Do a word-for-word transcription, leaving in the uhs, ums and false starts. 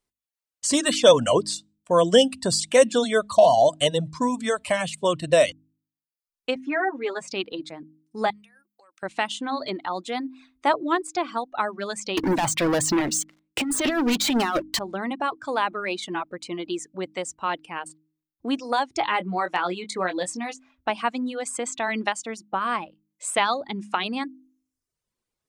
See the show notes for a link to schedule your call and improve your cash flow today. If you're a real estate agent, lender, or professional in Elgin that wants to help our real estate investor listeners, consider reaching out to learn about collaboration opportunities with this podcast. We'd love to add more value to our listeners by having you assist our investors buy, sell, and finance